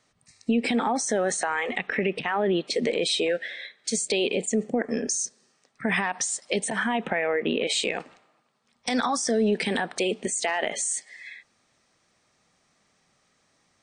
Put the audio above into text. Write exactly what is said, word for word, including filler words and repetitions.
You can also assign a criticality to the issue to state its importance. Perhaps it's a high priority issue. And also you can update the status.